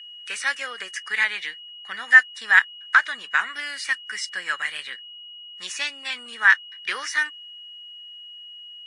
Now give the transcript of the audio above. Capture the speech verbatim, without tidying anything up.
手作業で作られるこの楽器は後にバンブーサックスと呼ばれる。にせんねんには量産